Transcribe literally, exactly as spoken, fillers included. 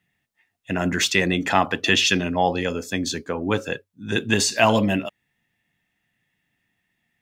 and understanding competition and all the other things that go with it. Th- this element